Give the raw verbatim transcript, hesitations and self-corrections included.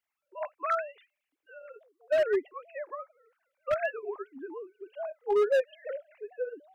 Well, my uh, very quick camera. I had to order new ones, which I ordered extra because